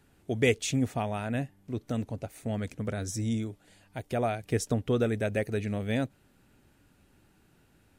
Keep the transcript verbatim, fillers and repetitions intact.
o Betinho falar, né? Lutando contra a fome aqui no Brasil, aquela questão toda ali da década de noventa.